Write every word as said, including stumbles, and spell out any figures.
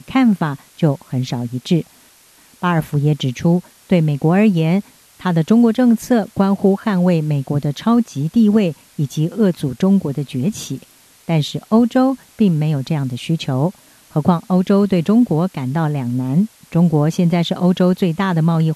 看法就很少一致。巴尔福也指出，对美国而言，他的中国政策关乎捍卫美国的超级地位以及遏阻中国的崛起，但是欧洲并没有这样的需求。何况欧洲对中国感到两难，中国现在是欧洲最大的贸易